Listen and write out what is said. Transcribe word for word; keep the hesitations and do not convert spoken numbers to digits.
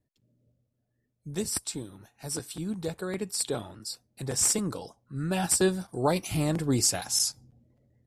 This tomb has a few decorated stones and a single, massive right-hand recess.